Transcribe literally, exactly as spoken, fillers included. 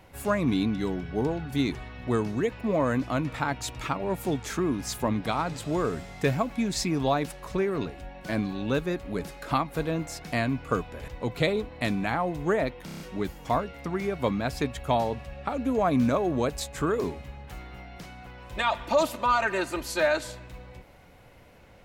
Framing Your Worldview, where Rick Warren unpacks powerful truths from God's Word to help you see life clearly and live it with confidence and purpose. Okay, and now Rick with part three of a message called, How Do I Know What's True? Now, postmodernism says